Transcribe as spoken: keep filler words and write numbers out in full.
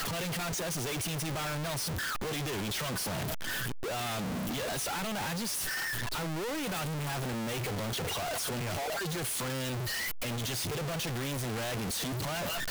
putting contest is A T and T Byron Nelson. What did he do? He trunk slammed. Um, yes, I don't know. I just, I worry about him having to make a bunch of putts. When Paul is your friend and you just hit a bunch of greens and rag and two putt,